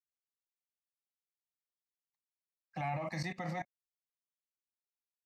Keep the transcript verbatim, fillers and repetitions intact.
Claro que sí, perfecto.